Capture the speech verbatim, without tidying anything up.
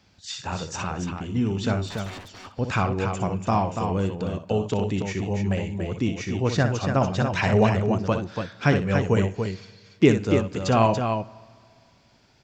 其他的差异比，例如像我塔罗传到所谓的欧洲地区或美国地区，或像传到我们像台湾的部分，它有没有会变得比较